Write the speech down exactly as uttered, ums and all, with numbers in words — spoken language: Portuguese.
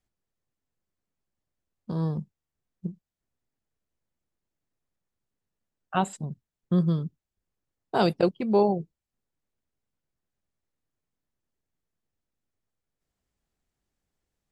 Hum. Ah, sim. Uhum. Não, então que bom.